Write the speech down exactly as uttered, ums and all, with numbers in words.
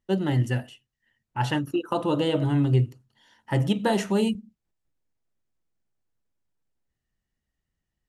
البيض ما يلزقش، عشان في خطوة جاية مهمة جدا. هتجيب بقى شوية.